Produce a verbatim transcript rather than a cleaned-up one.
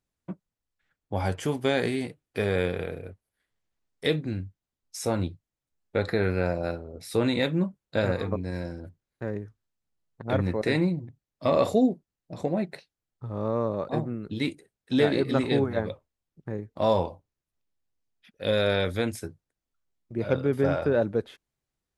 وهتشوف بقى ايه آه ابن صني. فاكر آه سوني ابنه آه اه، ابن آه ايوه، ابن عارفه، ايوه. التاني. اه اخوه، اخو مايكل. اه، اه ابن. ليه آه ليه ابن ليه اخوه ابن يعني. بقى. ايوه. اه, آه فينسنت. بيحب آه ف بنت الباتشي.